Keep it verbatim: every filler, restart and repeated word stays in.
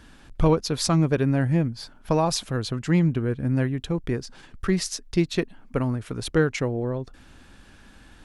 Poets have sung of it in their hymns. Philosophers have dreamed of it in their utopias. Priests teach it, but only for the spiritual world.